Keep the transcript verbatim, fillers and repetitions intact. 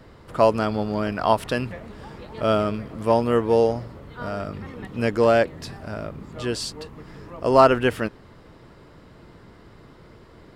Called nine one one often. Um, vulnerable, um, neglect, um, just a lot of different